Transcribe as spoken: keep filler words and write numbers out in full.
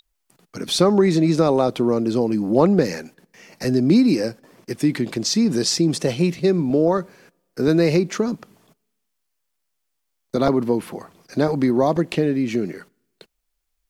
But if some reason he's not allowed to run, there's only one man. And the media, if you can conceive this, seems to hate him more than they hate Trump, that I would vote for. And that would be Robert Kennedy Junior